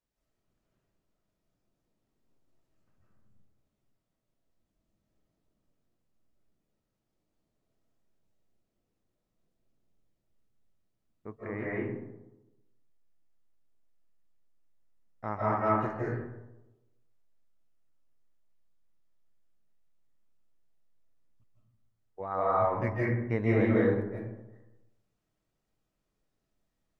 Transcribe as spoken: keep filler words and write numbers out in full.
Ok. Ajá. Wow. ¿Qué nivel?